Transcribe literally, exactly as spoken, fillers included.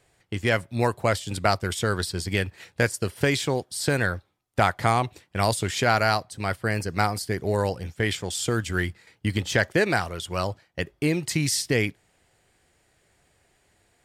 if you have more questions about their services. Again, that's the facial center dot com. And also shout out to my friends at Mountain State Oral and Facial Surgery. You can check them out as well at M T State